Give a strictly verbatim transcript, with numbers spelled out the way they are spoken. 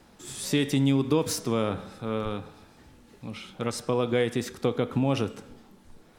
Все эти неудобства, э, уж располагайтесь кто как может.